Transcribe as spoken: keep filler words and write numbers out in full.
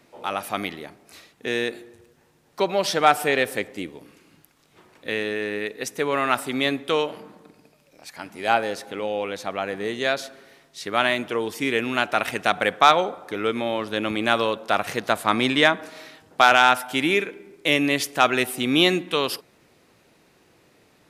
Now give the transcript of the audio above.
a la familia. Eh, ¿Cómo se va a hacer efectivo? Eh, este bono nacimiento, las cantidades, que luego les hablaré de ellas, se van a introducir en una tarjeta prepago, que lo hemos denominado tarjeta familia, para adquirir en establecimientos